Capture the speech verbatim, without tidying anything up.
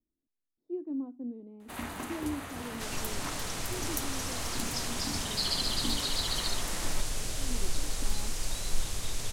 Hugo Masamune,